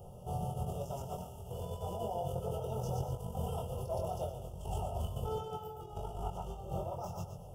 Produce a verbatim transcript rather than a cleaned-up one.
Iya sama-sama. Kamu mau ketemuannya bisa sama? Kamu pacar? Gak apa-apa.